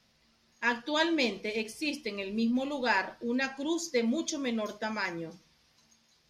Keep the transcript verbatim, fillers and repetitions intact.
Actualmente existe en el mismo lugar una cruz de mucho menor tamaño.